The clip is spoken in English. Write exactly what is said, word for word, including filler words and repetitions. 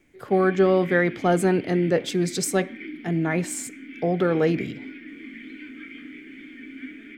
cordial, very pleasant, and that she was just like a nice older lady.